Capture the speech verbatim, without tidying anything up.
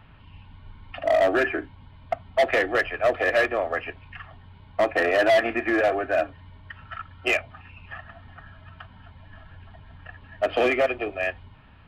Uh, Richard. Okay, Richard. Okay, how you doing, Richard? Okay, and I need to do that with them. Yeah. That's all you got to do, man.